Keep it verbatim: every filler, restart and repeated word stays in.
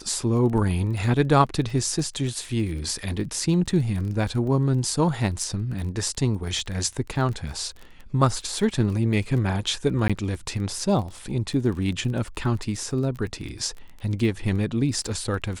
slow brain had adopted his sister's views, and it seemed to him that a woman so handsome and distinguished as the Countess must certainly make a match that might lift himself into the region of county celebrities, and give him at least a sort of